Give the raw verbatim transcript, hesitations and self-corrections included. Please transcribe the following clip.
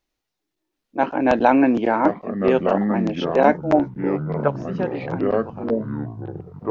Nach einer langen Jagd wäre auch eine Stärkung doch sicherlich angebracht.